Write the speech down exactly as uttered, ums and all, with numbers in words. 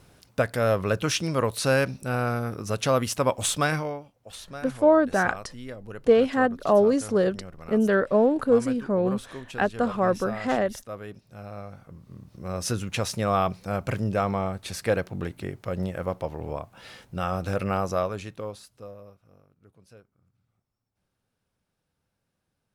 Tak v letošním roce začala výstava osmého Before that, they had always lived in their own cozy home at the Harbour Head. Se zúčastnila první dáma České republiky, paní Eva Pavlová. Nádherná záležitost. Dokonce